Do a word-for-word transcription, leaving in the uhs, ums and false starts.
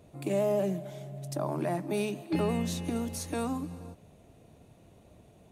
Don't let me lose you too.